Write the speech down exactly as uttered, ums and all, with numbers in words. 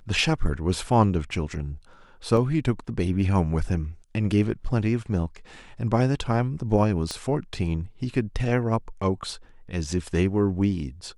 The shepherd was fond of children, so he took the baby home with him, and gave it plenty of milk, and by the time the boy was fourteen he could tear up oaks as if they were weeds.